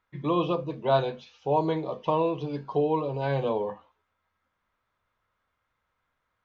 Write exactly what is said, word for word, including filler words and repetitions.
He blows up the granite, forming a tunnel to the coal and iron ore.